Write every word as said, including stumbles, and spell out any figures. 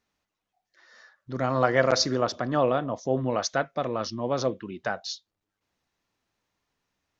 Durant la Guerra Civil espanyola no fou molestat per les noves autoritats.